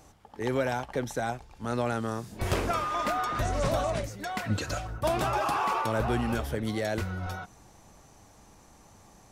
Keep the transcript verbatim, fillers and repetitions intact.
Et voilà, comme ça, main dans la main. Une cata. Dans la bonne humeur familiale.